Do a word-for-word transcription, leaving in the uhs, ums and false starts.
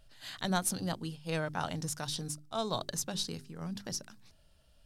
And that's something that we hear about in discussions a lot, especially if you're on Twitter.